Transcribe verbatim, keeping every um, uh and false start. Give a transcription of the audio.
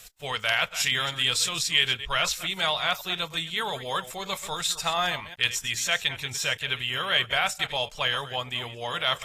For that, she earned the Associated Press Female Athlete of the Year award for the first time. It's the second consecutive year a basketball player won the award after